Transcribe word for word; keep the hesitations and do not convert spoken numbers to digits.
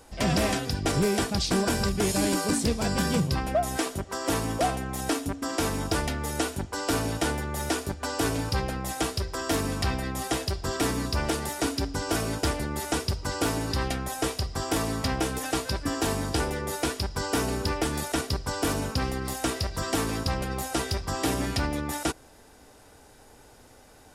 É, veio cachorro primeiro aí, você vai medir.